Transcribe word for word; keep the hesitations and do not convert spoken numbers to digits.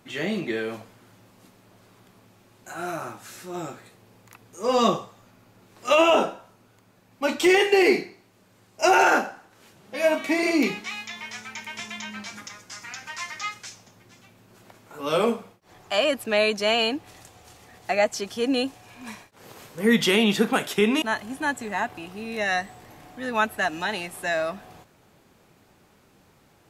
Django. Ah, fuck. Ugh. Ugh. My kidney. Ah. I gotta pee. Hello? Hey, it's Mary Jane. I got your kidney. Mary Jane, you took my kidney? Not, he's not too happy. He uh, really wants that money, so...